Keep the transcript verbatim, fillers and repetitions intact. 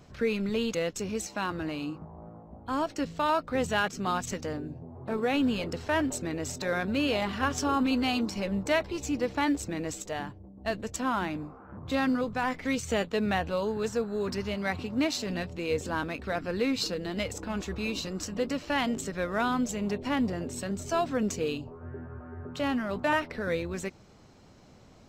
supreme leader to his family. After Fakhrizad's martyrdom, Iranian Defense Minister Amir Hatami named him Deputy Defense Minister. At the time, General Bakri said the medal was awarded in recognition of the Islamic Revolution and its contribution to the defense of Iran's independence and sovereignty. General Bakri was a